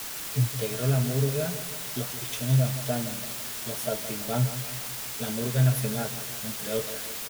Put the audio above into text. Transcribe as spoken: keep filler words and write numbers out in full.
Integró la murga Los Pichones de Antaño, Los Saltimbancos, la Murga Nacional, entre otras.